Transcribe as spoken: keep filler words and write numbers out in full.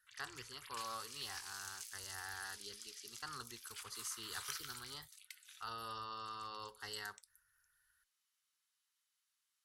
kan biasanya kalau ini ya uh, kayak di N X ini kan lebih ke posisi apa sih namanya uh, kayak